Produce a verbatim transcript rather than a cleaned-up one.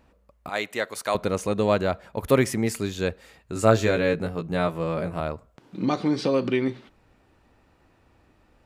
aj ty ako scout teda sledovať a o ktorých si myslíš, že zažiaria jedného dňa v en há el? Macklin Celebrini.